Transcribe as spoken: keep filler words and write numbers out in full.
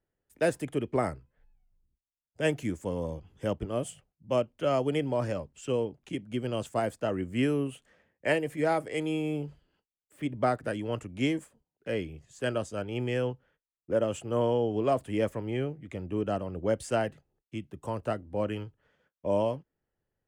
Let's stick to the plan. Thank you for helping us, but uh, we need more help. So keep giving us five star reviews. And if you have any feedback that you want to give, hey, send us an email. Let us know. We'd love to hear from you. You can do that on the website. Hit the contact button or